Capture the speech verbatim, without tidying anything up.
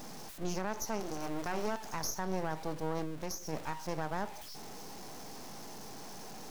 Migratzaileen gaiak azaleratu duen beste afera bat